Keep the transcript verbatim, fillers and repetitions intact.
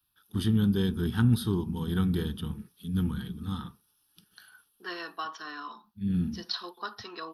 구십 년대 그 향수 뭐 이런 게 좀 있는 모양이구나. 네, 맞아요. 이제 음, 저 같은 경우